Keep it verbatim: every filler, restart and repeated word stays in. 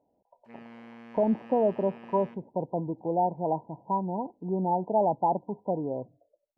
Consta de tres cossos perpendiculars a la façana i un altre a la part posterior.